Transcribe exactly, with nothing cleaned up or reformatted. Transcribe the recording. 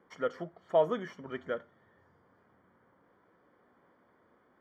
Güçlüler. Çok fazla güçlü buradakiler.